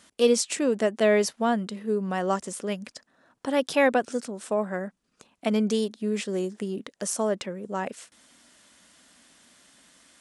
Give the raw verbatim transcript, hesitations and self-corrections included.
It is true that there is one to whom my lot is linked, but I care but little for her, and indeed usually lead a solitary life.